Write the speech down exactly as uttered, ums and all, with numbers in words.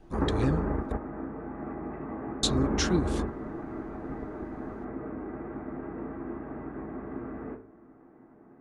To him, absolute truth.